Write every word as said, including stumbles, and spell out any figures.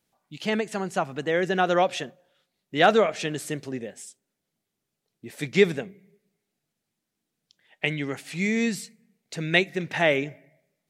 You can make someone suffer, but there is another option. The other option is simply this. You forgive them and you refuse to make them pay